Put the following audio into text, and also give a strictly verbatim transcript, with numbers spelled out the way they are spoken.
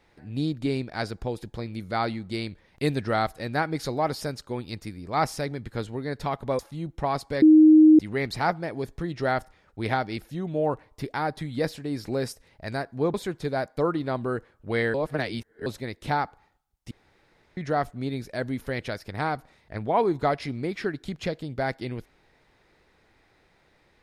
need game as opposed to playing the value game in the draft. And that makes a lot of sense going into the last segment because we're going to talk about a few prospects the Rams have met with pre-draft. We have a few more to add to yesterday's list, and that will be closer to that thirty number where is going to cap the pre-draft meetings every franchise can have. And while we've got you, make sure to keep checking back in with